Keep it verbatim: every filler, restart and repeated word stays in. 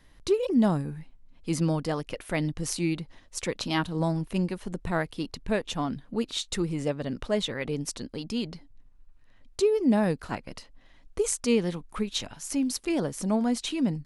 "Do you know," his more delicate friend pursued, stretching out a long finger for the parakeet to perch on, which, to his evident pleasure, it instantly did. "Do you know, Claggett, this dear little creature seems fearless and almost human.